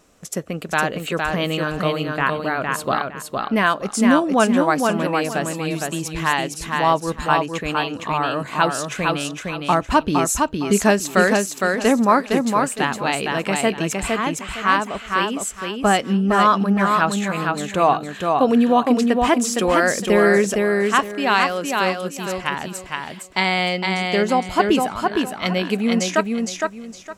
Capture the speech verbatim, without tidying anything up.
to think about if you're planning on going that route as well. As well. Now, it's now, no it's wonder no why so many of us use these pads while we're potty training or house training our puppies. Because first, they're marketed to us that way. Like I said, these pads have a place, but not when you're house training your dog. But when you walk into the pet store, there's half the aisle is filled with these pads, and there's all puppies on them, and they give you instructions.